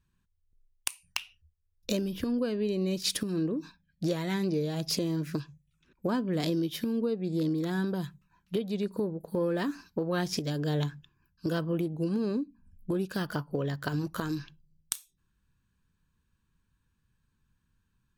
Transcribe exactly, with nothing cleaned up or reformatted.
Emicungwa ebiri n'ekitundu gya langi eya kyenvu, wabula emicungwa ebiri emiramba gyo giriko obukoola obwa kiragala nga buli gumu guliko akakoola kamu kamu.